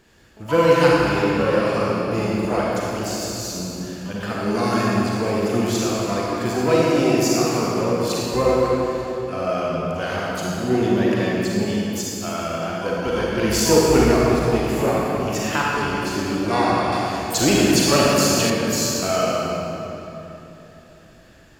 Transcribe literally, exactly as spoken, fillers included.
Very happy and very at home being quite publicist and, and kind of lying his way through stuff, like, because the way he is at home, they're obviously broke, um, they're having to really make ends meet, uh, but, but, but he's still putting up his big front. He's happy to lie to even his friends, James. Uh,